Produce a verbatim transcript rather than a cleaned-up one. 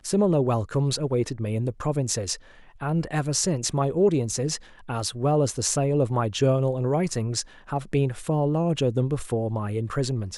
Similar welcomes awaited me in the provinces, and ever since my audiences, as well as the sale of my journal and writings, have been far larger than before my imprisonment.